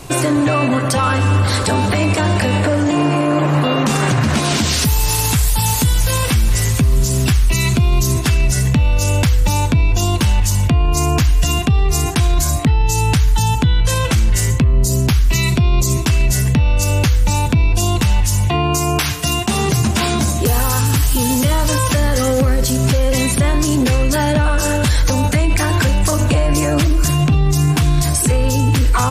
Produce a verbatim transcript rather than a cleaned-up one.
No more time, don't think I could believe you.